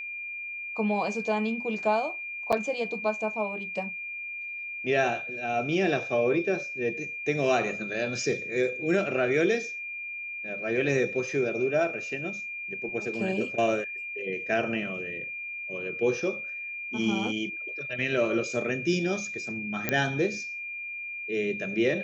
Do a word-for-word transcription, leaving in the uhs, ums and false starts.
como eso te han inculcado, ¿cuál sería tu pasta favorita? Mira, la mía, las favoritas, eh, te- tengo varias en realidad, no sé. Eh, uno, ravioles, eh, ravioles de pollo y verdura rellenos. Después puede ser Ok, con un estofado de, de carne o de, o de pollo. ajá. Y me gustan también lo- los sorrentinos, que son más grandes, eh, también.